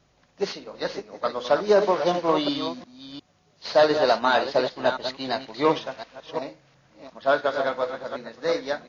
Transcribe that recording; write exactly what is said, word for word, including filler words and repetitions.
qué sé yo, ya te digo, cuando salías, por ejemplo, y, y sales de la mar, y sales por una pesquina curiosa, ¿eh? Como sabes que vas a sacar cuatro jardines de ella,